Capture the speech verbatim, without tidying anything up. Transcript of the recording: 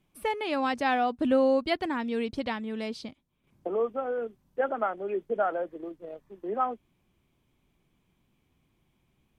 စက်နဲ့ရောကကြတော့ဘလို့ပြဿနာမျိုးတွေဖြစ်တာမျိုးလဲရှင်ဘလို့ပြဿနာမျိုးတွေဖြစ်တာလဲဆိုလို့ရှိရင်ခု၄ထောင်